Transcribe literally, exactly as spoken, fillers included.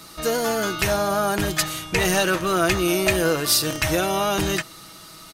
ज्ञान मेहरबानी ध्यान